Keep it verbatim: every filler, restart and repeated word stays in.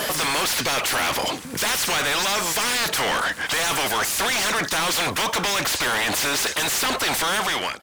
the most about travel. That's why they love Viator. They have over three hundred thousand bookable experiences and something for everyone.